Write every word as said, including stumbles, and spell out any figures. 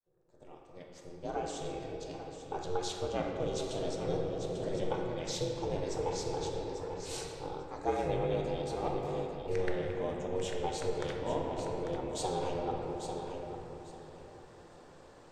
열한 시 현재 마지막 십오 절부터 이십 절에서는 그들의 만국의 심판에 대해서 말씀하시면서 어, 각각의 내용에 대해서 그 조금씩 말씀드리고 묵상을 하여 묵상을 하여